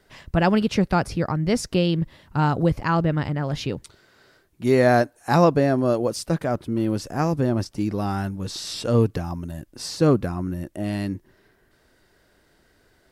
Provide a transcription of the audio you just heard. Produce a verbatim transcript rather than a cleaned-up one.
But I want to get your thoughts here on this game uh, with Alabama and L S U. Yeah, Alabama, what stuck out to me was Alabama's D-line was so dominant, so dominant. And